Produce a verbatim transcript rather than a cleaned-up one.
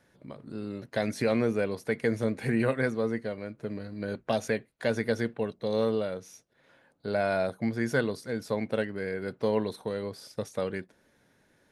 l- canciones de los Tekkens anteriores, básicamente. Me, me pasé casi casi por todas las, las, ¿cómo se dice? Los, el soundtrack de, de todos los juegos hasta ahorita.